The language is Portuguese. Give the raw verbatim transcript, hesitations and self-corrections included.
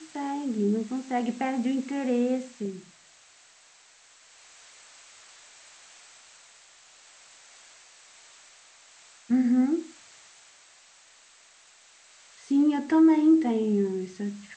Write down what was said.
consegue, não consegue, perde o interesse. Uhum. Sim, eu também tenho essa